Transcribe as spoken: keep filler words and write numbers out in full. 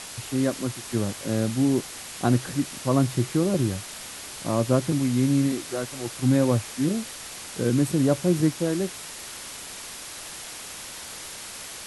şey yapma fikri var. Ee, bu hani klip falan çekiyorlar ya. Aa, zaten bu yeni yeni zaten oturmaya başlıyor. Ee, mesela yapay zeka ile